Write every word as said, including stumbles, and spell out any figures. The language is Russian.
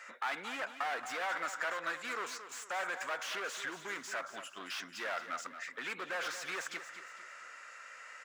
Они а, диагноз коронавирус ставят вообще с любым сопутствующим диагнозом, либо даже с веским...